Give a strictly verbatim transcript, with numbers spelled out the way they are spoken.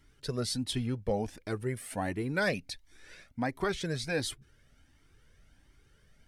to listen to you both every Friday night. My question is this.